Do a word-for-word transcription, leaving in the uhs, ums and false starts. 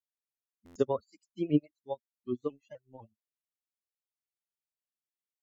It's about sixty minutes walk to Zhongshan Mall.